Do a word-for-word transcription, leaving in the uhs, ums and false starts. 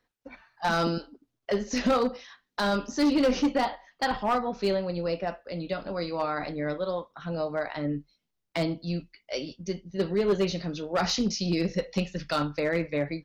Um, and so, um, so you know that that horrible feeling when you wake up and you don't know where you are and you're a little hungover and and you the, the realization comes rushing to you that things have gone very, very